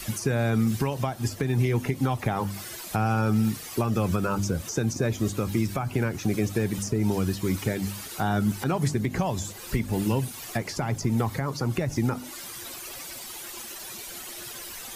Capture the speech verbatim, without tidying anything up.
um, brought back the spinning heel kick knockout. Um, Lando Vannata, sensational stuff. He's back in action against David Seymour this weekend, um, and obviously because people love exciting knockouts, I'm guessing that